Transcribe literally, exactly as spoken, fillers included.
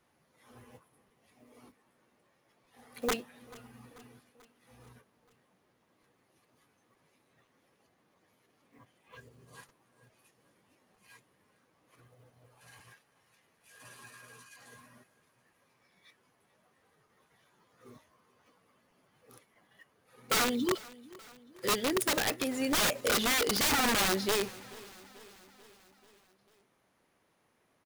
Oui. Euh, je, je ne sais pas cuisiner, je j'aime manger.